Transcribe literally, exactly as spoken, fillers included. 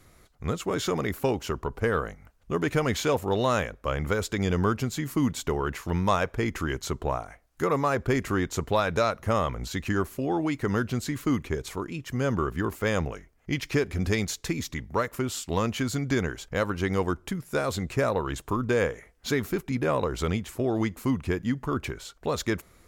And that's why so many folks are preparing. They're becoming self-reliant by investing in emergency food storage from My Patriot Supply. Go to my patriot supply dot com and secure four-week emergency food kits for each member of your family. Each kit contains tasty breakfasts, lunches, and dinners, averaging over two thousand calories per day. Save fifty dollars on each four-week food kit you purchase. Plus, get